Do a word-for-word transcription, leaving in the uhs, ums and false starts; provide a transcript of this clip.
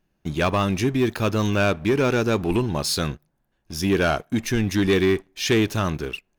Yabancı bir kadınla bir arada bulunmasın. Zira üçüncüleri şeytandır.